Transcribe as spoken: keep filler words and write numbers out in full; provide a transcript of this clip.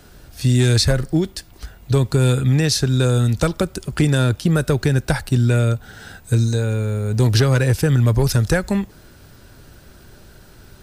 في شهر اوت. دونك مناش انطلقت لقينا كيما تو كانت تحكي ال ال دونك جوهرة اف ام المبعوثه نتاعكم